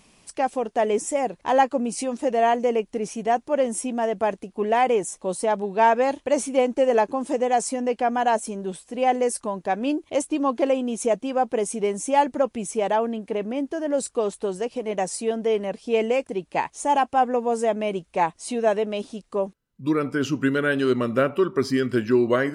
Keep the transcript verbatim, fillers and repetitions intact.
busca fortalecer a la Comisión Federal de Electricidad por encima de particulares. José Abugaber, presidente de la Confederación de Cámaras Industriales CONCAMIN, estimó que la iniciativa presidencial propiciará un incremento de los costos de generación de energía eléctrica. Sara Pablo, Voz de América, Ciudad de México. Durante su primer año de mandato, el presidente Joe Biden